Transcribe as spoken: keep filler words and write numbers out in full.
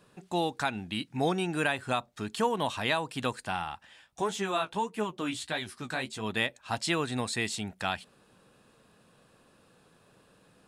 健康管理モーニングライフアップ、今日の早起きドクター。今週は東京都医師会副会長で八王子の精神科